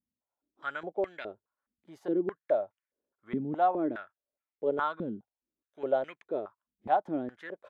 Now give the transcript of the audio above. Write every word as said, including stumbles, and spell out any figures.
हनमकोंडा, किसरगुट्टा, वेमुलावाडा, पनागल, कोलानुपका ह्या थळांचेर